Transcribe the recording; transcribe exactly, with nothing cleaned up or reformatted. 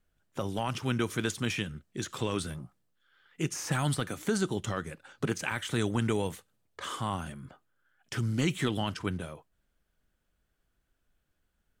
The launch window for this mission is closing. It sounds like a physical target, but it's actually a window of time. To make your launch window,